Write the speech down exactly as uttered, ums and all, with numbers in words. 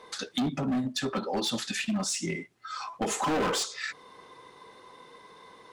the implementer, but also of the financier. Of course,